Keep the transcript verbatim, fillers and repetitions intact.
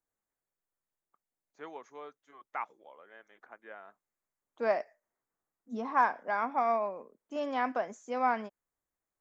结果说就大火了，人也没看见。对，遗憾。然后爹娘本希望你